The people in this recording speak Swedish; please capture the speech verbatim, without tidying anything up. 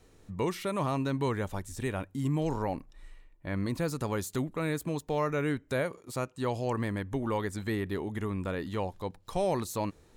Börsen och handeln börjar faktiskt redan imorgon. Intresset har varit stort bland er småsparare där ute, så att jag har med mig bolagets vd och grundare Jacob Karlsson.